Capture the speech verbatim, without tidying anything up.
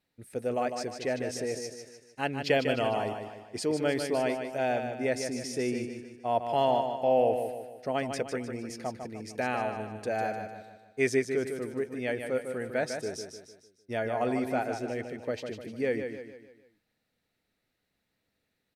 for the likes of Genesis and Gemini. It's almost like um, the S E C are part of trying to bring these companies down. And um, is it good for you know for, for investors? You know, I'll leave that as an open question for you.